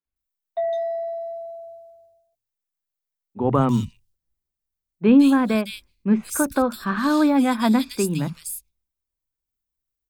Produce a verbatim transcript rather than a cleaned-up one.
ごばん、電話で息子と母親が話しています。